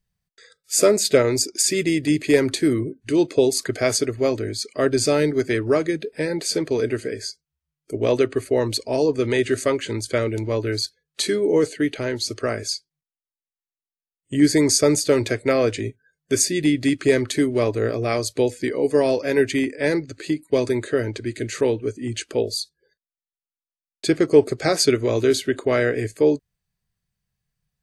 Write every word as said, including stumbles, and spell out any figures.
Sunstone's C D D P M two dual-pulse capacitive welders are designed with a rugged and simple interface. The welder performs all of the major functions found in welders two or three times the price. Using Sunstone technology, the C D D P M two welder allows both the overall energy and the peak welding current to be controlled with each pulse. Typical capacitive welders require a full